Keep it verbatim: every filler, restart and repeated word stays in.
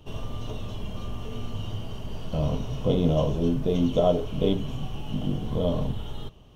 Um, but you know, they, they got it. They um,